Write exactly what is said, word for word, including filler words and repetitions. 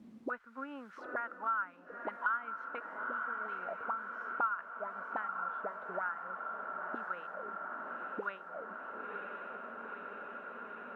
With wings spread wide and eyes fixed eagerly upon the spot where the sun was yet to rise, he waited, waited.